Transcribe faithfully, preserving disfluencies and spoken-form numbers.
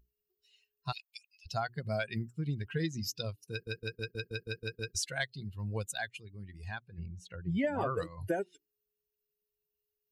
hot button to talk about, including the crazy stuff that, that, that, that, that, that, that distracting from what's actually going to be happening starting yeah, tomorrow. That, that's